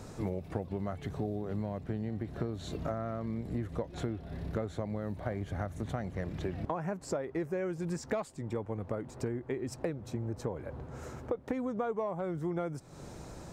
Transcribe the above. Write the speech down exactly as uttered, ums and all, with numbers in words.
more problematical in my opinion, because um, you've got to go somewhere and pay to have the tank emptied. I have to say, if there is a disgusting job on a boat to do, it is emptying the toilet. But people with mobile homes will know the